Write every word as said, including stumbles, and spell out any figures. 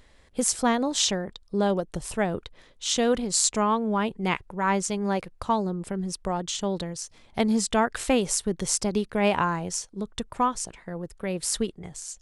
His flannel shirt, low at the throat, showed his strong white neck rising like a column from his broad shoulders, and his dark face with the steady gray eyes looked across at her with grave sweetness.